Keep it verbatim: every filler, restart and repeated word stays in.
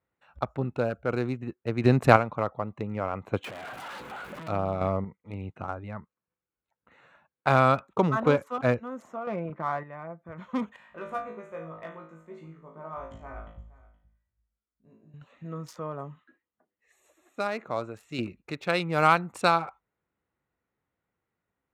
Appunto è per evid evidenziare ancora quanta ignoranza c'è, uhm, in Italia. Uhm, Ma non comunque so è non solo in Italia, eh, però lo so che questo è mo è molto specifico, però cioè mhmm, non solo. Sai cosa? Sì, che c'è ignoranza